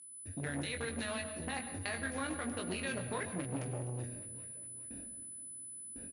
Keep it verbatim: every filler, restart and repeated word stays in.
Your neighbors know it. Heck, everyone from Toledo to Portsmouth knows it.